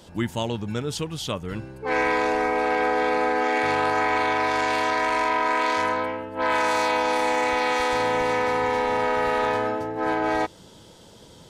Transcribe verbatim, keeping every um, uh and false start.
We follow the Minnesota Southern